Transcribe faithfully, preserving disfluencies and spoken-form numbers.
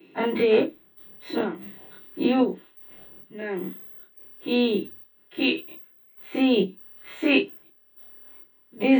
అంటే క్ష యు న హి కి సి సి.